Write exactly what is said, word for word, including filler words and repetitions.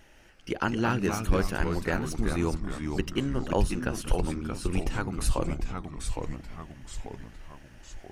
Die Anlage ist heute ein modernes Museum mit Innen- und Außengastronomie sowie Tagungsräumen.